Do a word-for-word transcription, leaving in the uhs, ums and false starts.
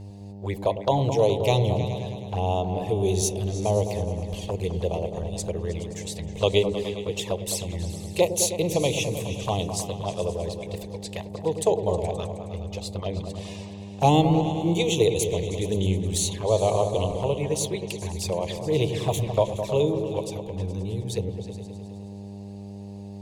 We've got Andre Gagnon, um, who is an American plugin developer, and he's got a really interesting plugin which helps you get information from clients that might otherwise be difficult to get. But we'll talk more about that in just a moment. Um, usually at this point we do the news. However, I've been on holiday this week, and so I really haven't got a clue what's happened in the news in